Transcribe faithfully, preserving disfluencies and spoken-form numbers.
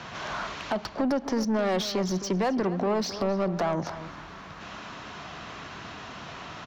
Откуда ты знаешь, я за тебя другое слово дал?